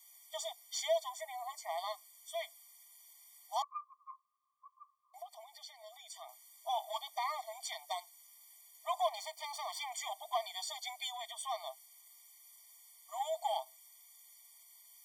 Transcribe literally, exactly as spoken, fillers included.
就是十二种是联合起来了，所以我不同意这是你的立场。哦，我的答案很简单，如果你是天生有兴趣，我不管你的社经地位就算了。如果